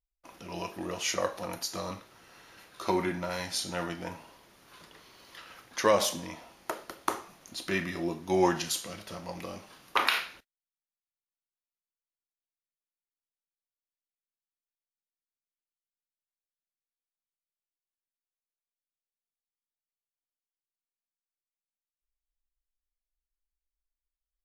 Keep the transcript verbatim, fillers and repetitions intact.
It'll look real sharp when it's done. Coated nice and everything. Trust me, this baby will look gorgeous by the time I'm done.